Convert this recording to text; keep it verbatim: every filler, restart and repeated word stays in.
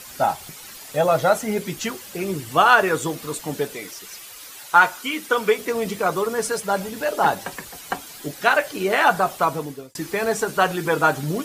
Tá. Ela já se repetiu em várias outras competências. Aqui também tem um indicador de necessidade de liberdade. O cara que é adaptável à mudança e tem a necessidade de liberdade muito